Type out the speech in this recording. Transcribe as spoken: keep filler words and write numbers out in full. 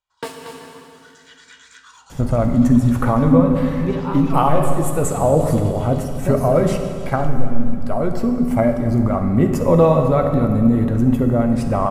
Tagen intensiv Karneval. In Aalst ist das auch so. Hat für das euch Karneval eine Bedeutung? Feiert ihr sogar mit oder sagt ihr, nee, nee, da sind wir gar nicht da?